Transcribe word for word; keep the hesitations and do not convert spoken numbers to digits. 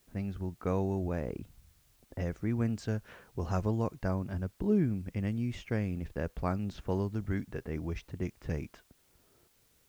things will go away. Every winter will have a lockdown and a bloom in a new strain if their plans follow the route that they wish to dictate.